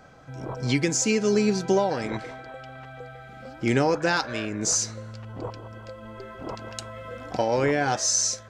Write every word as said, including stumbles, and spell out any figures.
You can see the leaves blowing. You know what that means. Oh yes.